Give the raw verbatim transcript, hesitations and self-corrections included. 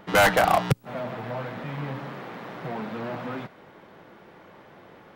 Back out.